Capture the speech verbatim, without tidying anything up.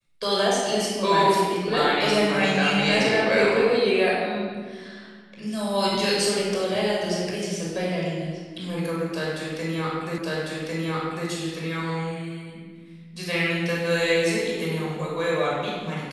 todas las hijo de madre Uf, películas. O sea, no hay marica, ni una también, sola película que huevón. yo diga, "Mm, no, yo, sobre todo la de las doce princesas bailarinas. Marica, brutal, yo tenía, yo tenía, de hecho yo tenía un, yo tenía un Nintendo D S y tenía un juego de Barbie, marica.